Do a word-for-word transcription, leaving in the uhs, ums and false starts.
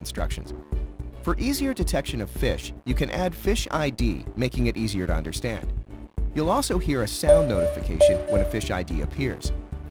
instructions. For easier detection of fish, you can add Fish I D, making it easier to understand. You'll also hear a sound notification when a Fish I D appears.